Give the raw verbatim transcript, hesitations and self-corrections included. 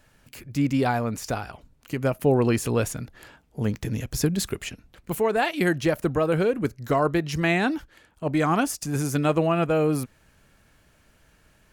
D D Island style. Give that full release a listen. Linked in the episode description. Before that, you heard Jeff the Brotherhood with Garbage Man. I'll be honest, this is another one of those